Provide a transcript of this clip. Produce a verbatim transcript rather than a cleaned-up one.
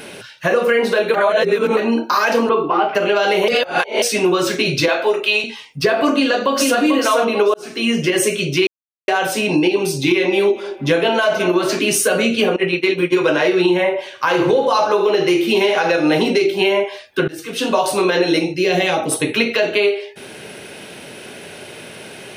Hello friends, welcome. आज हम लोग बात करने वाले हैं यूनिवर्सिटी जयपुर की। जयपुर की लगभग सभी रिनाउंड यूनिवर्सिटीज जैसे कि जे R C, names, J N you, Jagannath university, सभी की हमने डिटेल वीडियो बनाई हुई है। आई होप आप लोगों ने देखी है। अगर नहीं देखी है तो डिस्क्रिप्शन बॉक्स में मैंने लिंक दिया है, आप उस पर क्लिक करके